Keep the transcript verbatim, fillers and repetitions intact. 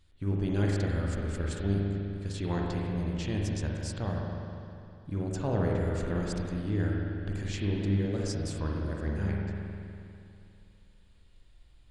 You will be nice to her for the first week, because you aren't taking any chances at the start. You will tolerate her for the rest of the year, because she will do your lessons for you every night.